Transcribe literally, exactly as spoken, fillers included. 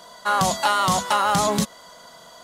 Ow, ow, ow.